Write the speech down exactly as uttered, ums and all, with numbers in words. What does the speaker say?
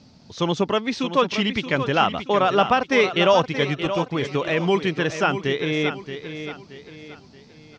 Sono sopravvissuto al Chili Piccante Lava. Ora, la parte erotica di tutto questo è molto interessante e...